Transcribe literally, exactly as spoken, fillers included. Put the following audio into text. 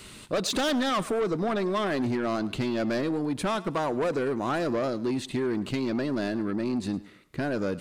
Well, it's time now for the Morning Line here on K M A. When we talk about weather, Iowa, at least here in K M A land, remains in kind of a